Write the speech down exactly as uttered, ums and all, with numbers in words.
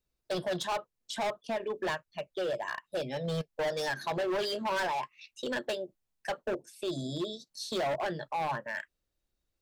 เป็นคนชอบชอบแค่รูปลักษณ์แพ็กเกจอะเห็นมันมีตัวหนึ่งอะเขาไม่รู้ยี่ห้ออะไรอะที่มันเป็นกระปุกสีเขียวอ่อนๆอะ